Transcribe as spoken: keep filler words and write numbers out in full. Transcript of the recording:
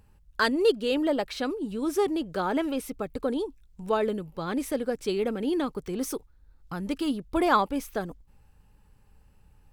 అన్ని గేమ్ల లక్ష్యం యూజర్ని గాలం వేసి పట్టుకొని, వాళ్ళను బానిసలుగా చేయడమని నాకు తెలుసు, అందుకే ఇప్పుడే ఆపేస్తాను.